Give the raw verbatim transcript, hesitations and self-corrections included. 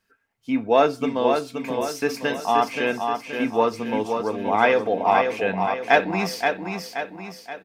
He was the he most was the consistent most option. option. He was the most reliable, reliable option. option. At least, at least, at least, at